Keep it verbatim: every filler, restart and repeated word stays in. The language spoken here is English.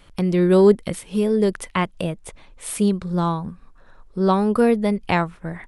and the road as he looked at it seemed long, longer than ever.